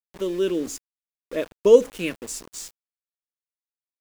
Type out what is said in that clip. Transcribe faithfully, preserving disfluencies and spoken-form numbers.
the littles at both campuses.